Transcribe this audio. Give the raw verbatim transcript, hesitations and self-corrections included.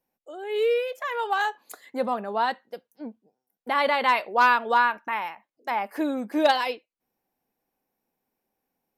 เอ้ยใช่แบบว่าอย่าบอกนะว่าได้ได้ได้ว่างว่างแต่แต่คือคืออะไร